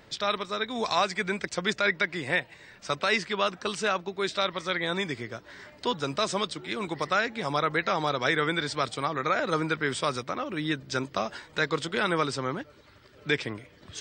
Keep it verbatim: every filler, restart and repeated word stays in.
Star प्रचारक वो आज के दिन तक छब्बीस तारीख तक ही हैं। सत्ताईस के बाद कल से आपको कोई स्टार प्रचारक यहाँ नहीं दिखेगा। तो जनता समझ चुकी है, उनको पता है कि हमारा बेटा, हमारा भाई रविंद्र इस बार चुनाव लड़ रहा है। रविंद्र पे विश्वास जताना, और ये जनता तय कर चुकी है, आने वाले समय में देखेंगे।